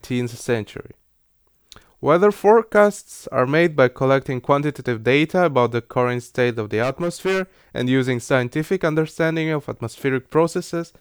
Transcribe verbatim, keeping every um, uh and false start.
nineteenth century. Weather forecasts are made by collecting quantitative data about the current state of the atmosphere and using scientific understanding of atmospheric processes